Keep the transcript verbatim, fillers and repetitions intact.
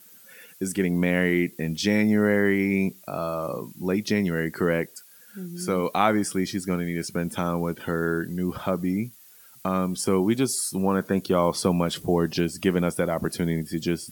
is getting married in January, uh, late January, correct? Mm-hmm. So obviously she's going to need to spend time with her new hubby. Um, so we just want to thank y'all so much for just giving us that opportunity to just